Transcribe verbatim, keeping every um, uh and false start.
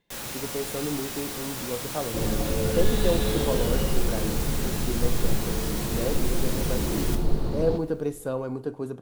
fico pensando muito em, em igual você falou, né? Tem que ter um psicológico pra isso, porque não tem, né? É muita pressão, é muita coisa